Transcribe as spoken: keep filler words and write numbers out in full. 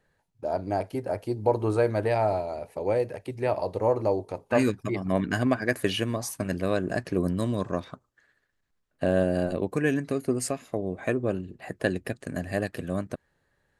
لان اكيد اكيد برضو زي ما ليها فوائد اكيد ليها اضرار لو ايوه كترت طبعا، فيها. هو من اهم حاجات في الجيم اصلا اللي هو الاكل والنوم والراحه. آه وكل اللي انت قلته ده صح، وحلوه الحته اللي الكابتن قالها لك اللي هو انت